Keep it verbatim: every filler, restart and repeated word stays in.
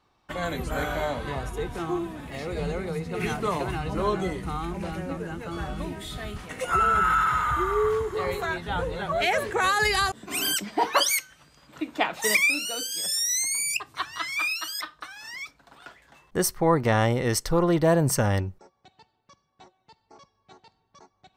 Panic, stay calm. Yeah, stay calm. There we go, there we go. He's coming out, he's coming out, he's coming out. Calm down, calm down, calm down. Oh, shake it. There he is, he's out, he's out. It's crawling up. Caption it, food goes here. This poor guy is totally dead inside.